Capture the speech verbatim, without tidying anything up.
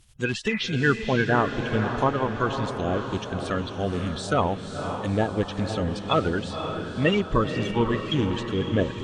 The distinction here pointed out between the part of a person's life which concerns only himself and that which concerns others, many persons will refuse to admit.